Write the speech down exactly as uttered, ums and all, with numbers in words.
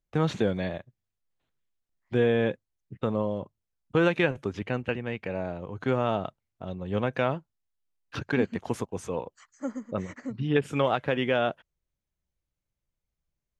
てましたよね。で、その、それだけだと時間足りないから、僕は、あの、夜中、隠れてこそこそ、あの、ビーエス の明かりが